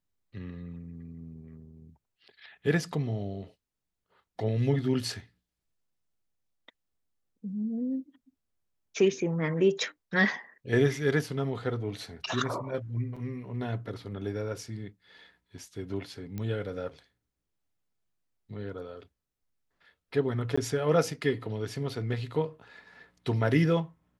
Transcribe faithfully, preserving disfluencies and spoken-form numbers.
Mm, eres como, como muy dulce. Mm, sí, sí, me han dicho. Eres, eres una mujer dulce. Tienes una, un- un- una personalidad así, este, dulce, muy agradable, muy agradable. Qué bueno que sea. Ahora sí que, como decimos en México, tu marido.